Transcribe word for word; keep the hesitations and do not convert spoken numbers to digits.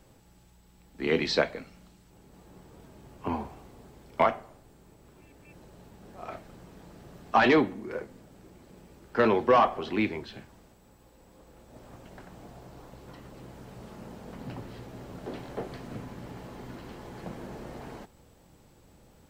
The eighty-second. Oh. What? Uh, I knew uh, Colonel Brock was leaving, sir.